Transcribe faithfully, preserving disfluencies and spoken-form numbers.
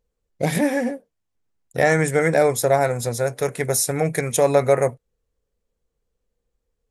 يعني مش بميل قوي بصراحة للمسلسلات التركي، بس ممكن ان شاء الله اجرب.